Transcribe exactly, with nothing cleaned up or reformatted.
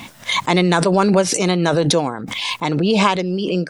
and another one was in another dorm. And we had a meet and